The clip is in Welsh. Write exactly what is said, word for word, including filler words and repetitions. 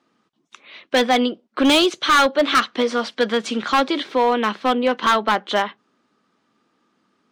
Byddai'n gwneud pawb yn hapus os byddet ti'n codi'r ffôn a ffonio pawb adre.